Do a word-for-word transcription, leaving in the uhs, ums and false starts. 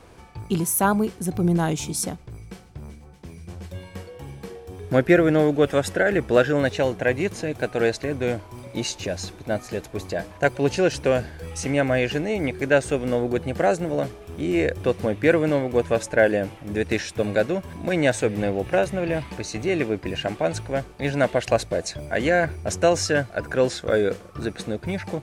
или самый запоминающийся? Мой первый Новый год в Австралии положил начало традиции, которой я следую и сейчас, пятнадцать лет спустя. Так получилось, что семья моей жены никогда особо Новый год не праздновала, и тот мой первый Новый год в Австралии в две тысячи шестом году мы не особенно его праздновали, посидели, выпили шампанского, и жена пошла спать. А я остался, открыл свою записную книжку